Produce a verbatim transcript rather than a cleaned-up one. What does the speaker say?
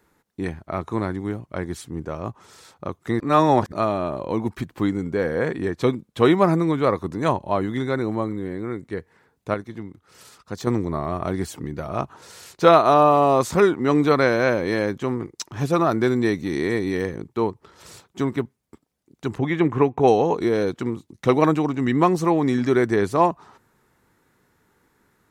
예, 아, 그건 아니고요. 알겠습니다. 아, 굉장히 아, 얼굴빛 보이는데, 예, 전, 저희만 하는 건 줄 알았거든요. 아, 육 일간의 음악여행을 이렇게 다 이렇게 좀 같이 하는구나. 알겠습니다. 자, 아, 설 명절에, 예, 좀 해서는 안 되는 얘기, 예, 또 좀 이렇게 좀 보기 좀 그렇고, 예, 좀 결과론적으로 좀 민망스러운 일들에 대해서